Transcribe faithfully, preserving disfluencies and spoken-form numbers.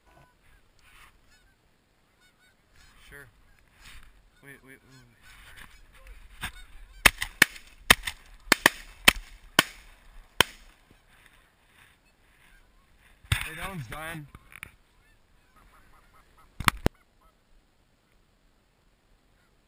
Sure. Wait, wait, wait. Hey, that one's dying.